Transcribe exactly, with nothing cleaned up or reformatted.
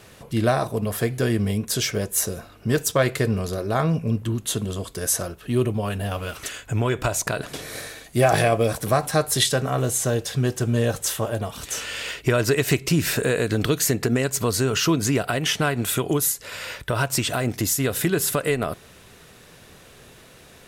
Die Lara und fängt ihr Menge zu schwätzen. Wir zwei kennen uns seit lang und duzen uns auch deshalb. Guten Morgen, Herbert. Moin, Pascal. Ja, Herbert, was hat sich denn alles seit Mitte März verändert? Ja, also effektiv, äh, den dreizehnten März war sehr, schon sehr einschneidend für uns. Da hat sich eigentlich sehr vieles verändert.